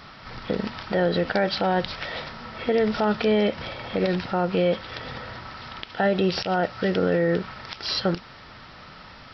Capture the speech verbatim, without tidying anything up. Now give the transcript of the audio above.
And those are card slots. Hidden pocket, hidden pocket, I D slot, wiggler, some